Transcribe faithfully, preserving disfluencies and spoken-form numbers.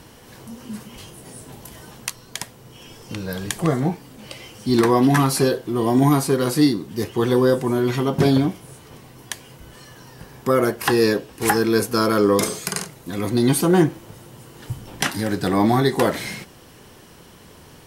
La licuemos y lo vamos a hacer, lo vamos a hacer así. Después le voy a poner el jalapeño para que poderles dar a los, a los niños también. Y ahorita lo vamos a licuar.